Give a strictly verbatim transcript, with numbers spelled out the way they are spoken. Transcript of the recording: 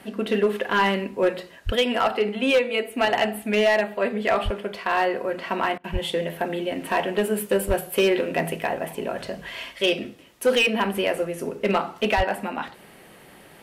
die gute Luft ein und bringen auch den Liam jetzt mal ans Meer. Da freue ich mich auch schon total und haben einfach eine schöne Familienzeit. Und das ist das, was zählt und ganz egal, was die Leute reden. Zu reden haben sie ja sowieso immer, egal was man macht.